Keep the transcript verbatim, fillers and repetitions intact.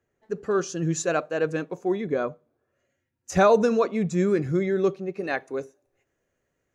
the person who set up that event before you go. Tell them what you do and who you're looking to connect with.